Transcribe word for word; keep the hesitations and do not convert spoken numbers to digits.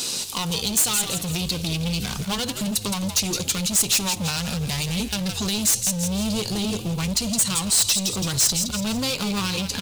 on the inside of the V W minivan. One of the prints belonged to a twenty-six-year-old man, Ondaine, and the police immediately went to his house to arrest him. And when they arrived